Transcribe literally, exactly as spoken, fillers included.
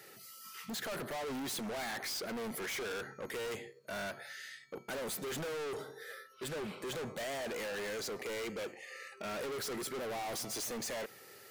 This car could probably use some wax, I mean, for sure, okay? Uh, I don't, there's no, there's no, there's no bad areas, okay? But uh, it looks like it's been a while since this thing's had